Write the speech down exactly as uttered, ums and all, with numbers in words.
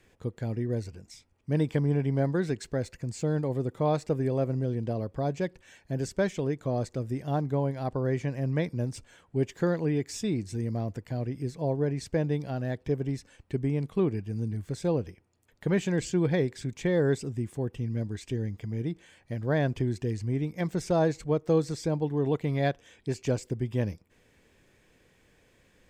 Cook County residents. Many community members expressed concern over the cost of the eleven million dollars project and especially cost of the ongoing operation and maintenance, which currently exceeds the amount the county is already spending on activities to be included in the new facility. Commissioner Sue Hakes, who chairs the fourteen-member steering committee and ran Tuesday's meeting, emphasized what those assembled were looking at is just the beginning.